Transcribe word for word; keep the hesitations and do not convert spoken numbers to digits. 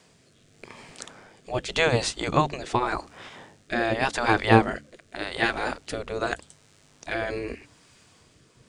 what you do is you open the file. Uh, you have to have Java, uh, Java to do that. Um,